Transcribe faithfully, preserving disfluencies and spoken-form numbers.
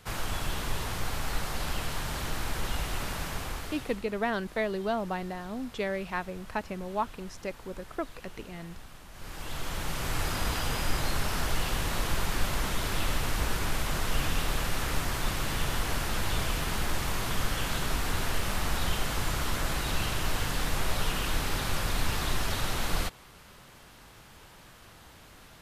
He could get around fairly well by now, Jerry having cut him a walking stick with a crook at the end.